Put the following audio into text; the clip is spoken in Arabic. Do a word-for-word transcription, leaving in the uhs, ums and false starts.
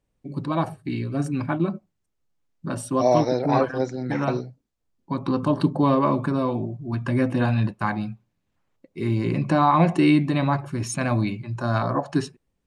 وكنت بلعب في غزل المحلة، بس اه، بطلت غ- الكورة عارف يعني غزل كده. المحل. كنت بطلت الكورة بقى وكده و- واتجهت يعني للتعليم. إيه انت عملت ايه الدنيا معاك في الثانوي؟ انت رحت